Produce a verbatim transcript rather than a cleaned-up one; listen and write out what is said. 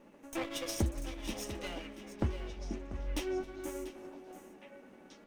Purchase, purchase today.